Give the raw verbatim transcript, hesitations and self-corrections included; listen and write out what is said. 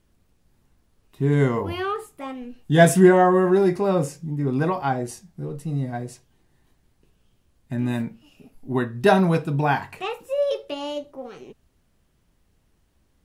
two. We're almost done. Yes, we are. We're really close. You can do a little eyes, little teeny eyes. And then we're done with the black. That's a big one.